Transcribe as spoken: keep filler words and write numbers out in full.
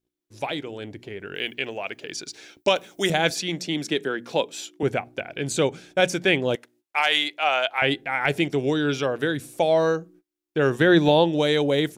vital indicator in, in a lot of cases. But we have seen teams get very close without that. And so that's the thing. Like, I uh, I I think the Warriors are very far, they're a very long way away